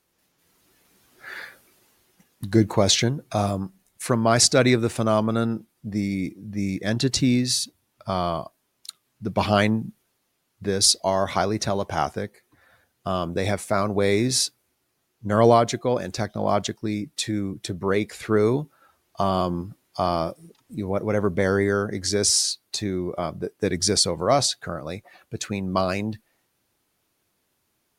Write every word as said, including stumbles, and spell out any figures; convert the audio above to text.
Good question. Um, from my study of the phenomenon, the the entities uh, the behind this are highly telepathic. Um, they have found ways, neurological and technologically, to to break through um, uh, you know, whatever barrier exists to uh, that, that exists over us currently between mind